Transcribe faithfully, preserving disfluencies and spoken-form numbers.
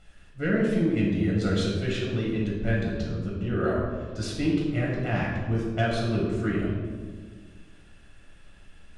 Very few Indians are sufficiently independent of the Bureau to speak and act with absolute freedom.